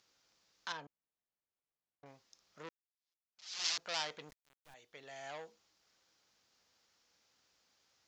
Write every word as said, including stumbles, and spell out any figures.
อ่าน รู้ กลายเป็น ใหญ่ไปแล้ว